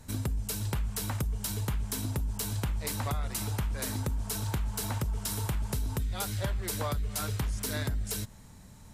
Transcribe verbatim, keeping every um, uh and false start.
a body thing. Not everyone understands